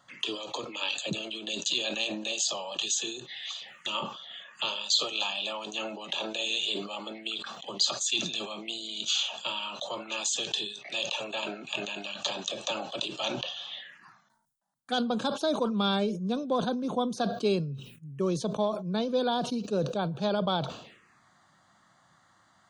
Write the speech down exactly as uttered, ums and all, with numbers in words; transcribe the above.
ถือว่ากฎหมายก็ยังอยู่ในเจียในในสอซื่อเนาะอ่าส่วนหลายแล้วยังบ่ทันได้เห็นว่ามันมีผลศักดิ์สิทธิ์หรือว่ามีอ่าความน่าเชื่อถือในทางด้านอันนั้นการจัดตั้งปฏิบัติการบังคับใช้กฎหมายยังบ่ทันมีความชัดเจนโดยเฉพาะในเวลาที่เกิดการแพร่ระบาด